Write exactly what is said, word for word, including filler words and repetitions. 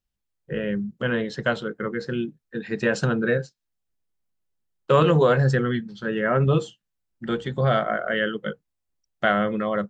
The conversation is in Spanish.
Eh, bueno, en ese caso, creo que es el, el G T A San Andreas. Todos los jugadores hacían lo mismo. O sea, llegaban dos, dos chicos a, a- allá al local, pagaban una hora.